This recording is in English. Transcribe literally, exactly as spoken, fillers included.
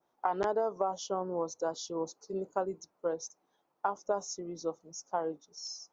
Another version was that she was clinically depressed after a series of miscarriages.